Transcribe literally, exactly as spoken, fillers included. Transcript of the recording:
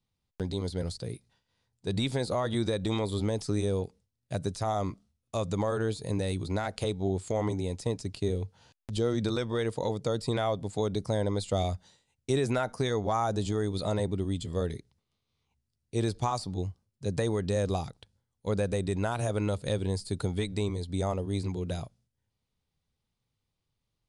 Demon's mental state. The defense argued that Dumas was mentally ill at the time of the murders and that he was not capable of forming the intent to kill. The jury deliberated for over thirteen hours before declaring a mistrial. It is not clear why the jury was unable to reach a verdict. It is possible that they were deadlocked or that they did not have enough evidence to convict Demons beyond a reasonable doubt.